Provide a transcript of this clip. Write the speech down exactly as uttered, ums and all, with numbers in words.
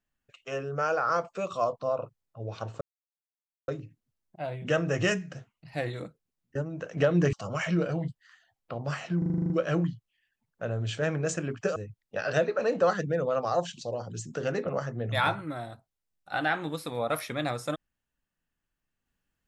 الملعب في خطر. هو حرفيا ايوه. جامده جدا. ايوه. جامده جامده، طعمها حلو قوي. طعمها حلو قوي. انا مش فاهم الناس اللي بتقرا ازاي، يعني غالبا انت واحد منهم، انا ما اعرفش بصراحه، بس انت غالبا واحد يا منهم يعني. عم انا يا عم بص ما بعرفش منها، بس انا